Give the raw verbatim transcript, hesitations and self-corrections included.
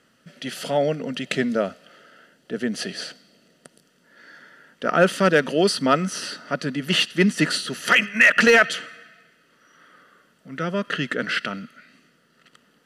die Frauen und die Kinder der Winzigs. Der Alpha der Großmanns hatte die Winzigs zu Feinden erklärt und da war Krieg entstanden.